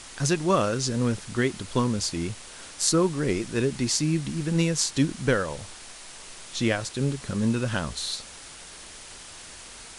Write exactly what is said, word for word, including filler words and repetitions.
As it was, and with great diplomacy, so great that it deceived even the astute Beryl, she asked him to come into the house.